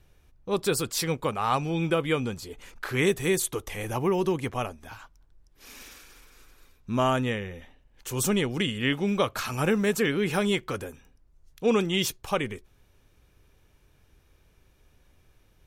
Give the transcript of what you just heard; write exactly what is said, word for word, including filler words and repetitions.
어째서 지금껏 아무 응답이 없는지 그에 대해서도 대답을 얻어오기 바란다. 만일 조선이 우리 일군과 강화를 맺을 의향이 있거든 오는 이십팔 일에